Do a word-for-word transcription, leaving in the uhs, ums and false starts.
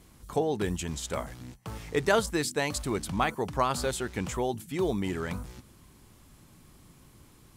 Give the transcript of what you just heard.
Cold engine start. It does this thanks to its microprocessor-controlled fuel metering